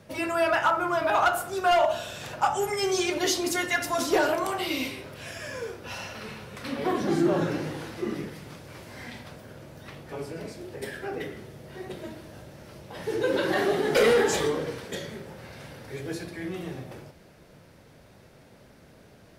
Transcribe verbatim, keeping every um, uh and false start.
věnujeme a milujeme ho a ctíme ho a umění i v dnešním světě tvoří harmonii. Kam se zasvítek? Tady. Když by se tky vyměněny.